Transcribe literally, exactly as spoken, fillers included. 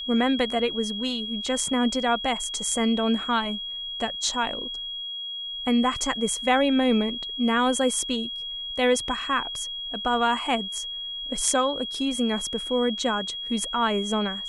Remember that it was we who just now did our best to send on high that child. And that at this very moment, now as I speak, there is perhaps, above our heads, a soul accusing us before a judge whose eye is on us.